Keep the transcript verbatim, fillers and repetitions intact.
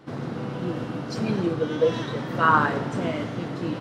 continue the relationship five, ten, fifteen,